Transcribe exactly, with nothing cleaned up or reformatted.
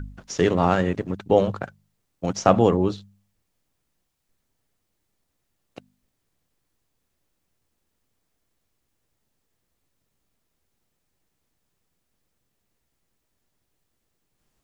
Sei lá, ele é muito bom, cara. Muito saboroso.